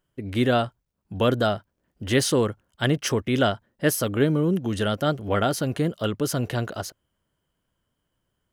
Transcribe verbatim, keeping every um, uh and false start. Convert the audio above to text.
गिरा, बरदा, जेसोर आनी छोटिला हे सगळे मेळून गुजरातांत व्हडा संख्येन अल्पसंख्यांक आसात.